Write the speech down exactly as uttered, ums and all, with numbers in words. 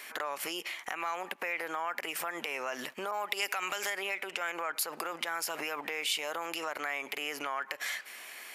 Trophy, amount paid not refundable. Note, ये compulsory है to join WhatsApp group जहां सभी अपडेट शेयर होंगी, वरना एंट्री इज नॉट